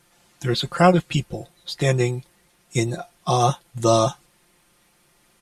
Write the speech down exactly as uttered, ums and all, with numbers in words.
There is a crowd of people standing in a the